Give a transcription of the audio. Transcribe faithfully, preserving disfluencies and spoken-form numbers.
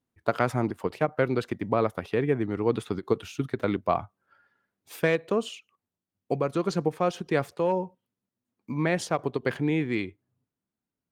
Τα κάσαναν τη φωτιά, παίρνοντας και την μπάλα στα χέρια, δημιουργώντας το δικό του σουτ κτλ. Φέτος, ο Μπαρτζόκας αποφάσισε ότι αυτό μέσα από το παιχνίδι